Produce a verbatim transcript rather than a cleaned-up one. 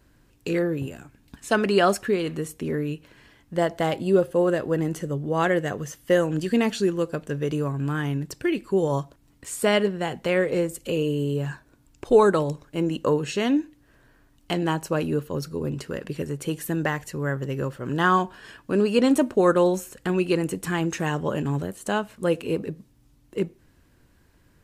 area. Somebody else created this theory that that U F O that went into the water that was filmed, you can actually look up the video online, it's pretty cool, said that there is a portal in the ocean, and that's why U F Os go into it, because it takes them back to wherever they go from. Now, when we get into portals and we get into time travel and all that stuff, like it, it, it